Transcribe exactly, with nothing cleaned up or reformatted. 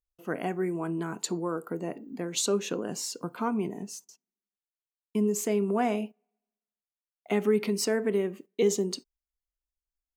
for everyone not to work or that they're socialists or communists. In the same way, every conservative isn't